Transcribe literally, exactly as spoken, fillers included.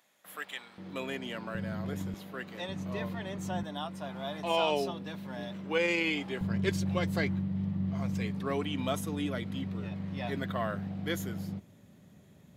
freaking millennium right now. This is freaking. And it's um, different inside than outside, right? It oh, sounds so different. Way different. It's like, it's like I would say throaty, muscly, like deeper yeah, yeah. in the car. This is